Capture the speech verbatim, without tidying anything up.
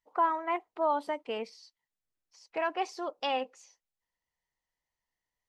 busca una esposa que es, creo que es su ex,